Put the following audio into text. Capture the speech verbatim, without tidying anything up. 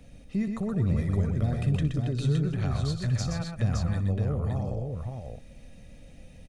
He accordingly went back into the deserted house and sat down in the lower hall.